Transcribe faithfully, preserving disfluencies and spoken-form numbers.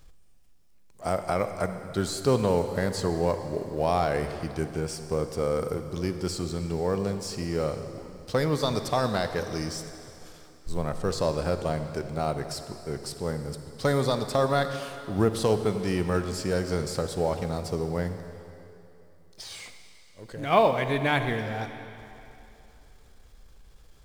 I, I don't, I, there's still no answer what, why he did this, but uh, I believe this was in New Orleans. He uh, plane was on the tarmac at least. Because when I first saw the headline, it did not exp- explain this. The plane was on the tarmac, rips open the emergency exit and starts walking onto the wing. Okay. No, I did not hear that.